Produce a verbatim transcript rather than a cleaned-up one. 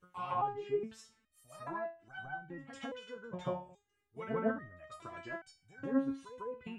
odd shapes, flat, rounded, textured, or tall. Whatever your next project, there's a spray paint